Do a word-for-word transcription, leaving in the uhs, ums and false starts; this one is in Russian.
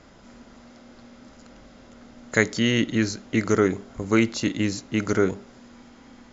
какие из игры выйти из игры